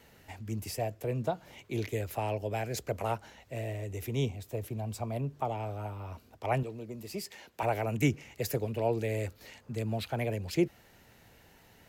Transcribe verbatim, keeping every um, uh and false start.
vint-i-set trenta, i el que fa el govern és preparar, eh, definir este finançament per, a, per l'any dos mil vint-i-sis per a garantir este control de, de mosca negra i mosquit.